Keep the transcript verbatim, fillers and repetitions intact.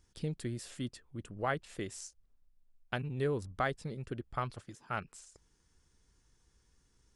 came to his feet with white face and nails biting into the palms of his hands.